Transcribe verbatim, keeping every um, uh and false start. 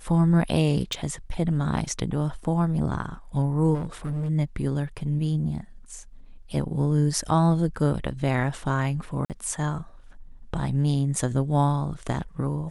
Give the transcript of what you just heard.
Former age has epitomized into a formula or rule for manipular convenience. It will lose all the good of verifying for itself by means of the wall of that rule.